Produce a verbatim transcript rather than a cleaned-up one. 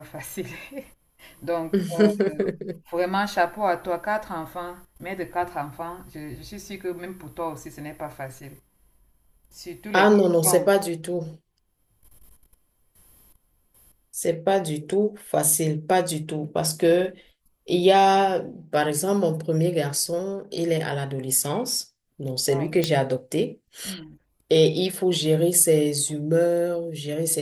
facile. Donc, euh, vraiment, chapeau à toi. Quatre enfants, mère de quatre enfants, je, je suis sûre que même pour toi aussi, ce n'est pas facile. Surtout les Ah non, non, c'est garçons. pas du tout. C'est pas du tout facile, pas du tout. Parce que il y a, par exemple, mon premier garçon, il est à l'adolescence. Donc, c'est lui Oh. que j'ai adopté. Hmm. Et il faut gérer ses humeurs, gérer ses